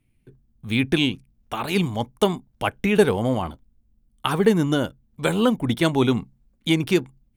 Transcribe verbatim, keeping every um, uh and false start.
വീട്ടിൽ തറയിൽ മൊത്തം പട്ടീടെ രോമമാണ്, അവിടെ നിന്ന് വെള്ളം കുടിക്കാൻ പോലും എനിക്ക്